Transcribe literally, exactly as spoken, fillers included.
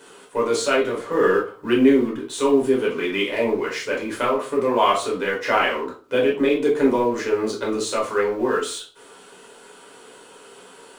for the sight of her renewed so vividly the anguish that he felt for the loss of their child that it made the convulsions and the suffering worse.